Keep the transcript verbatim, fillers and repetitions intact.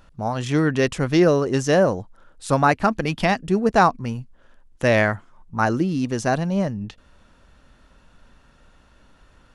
Monsieur de Treville is ill, so my company can't do without me. There, my leave is at an end."